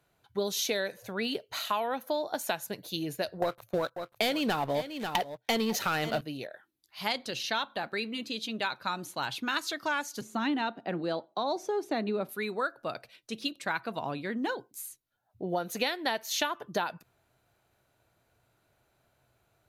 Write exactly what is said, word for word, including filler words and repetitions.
We'll share three powerful assessment keys that work for any novel, any novel at any time any- of the year. Head to shop.bravenewteaching.com slash masterclass to sign up, and we'll also send you a free workbook to keep track of all your notes. Once again, that's shop.